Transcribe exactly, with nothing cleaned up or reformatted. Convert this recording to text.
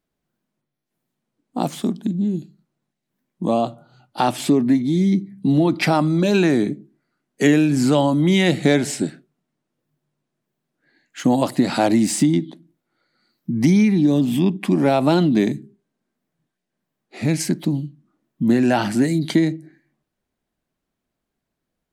افسردگی. و افسردگی مکمل الزامی حرصه. شما وقتی حریصید دیر یا زود تو روند حرصتون به لحظه این که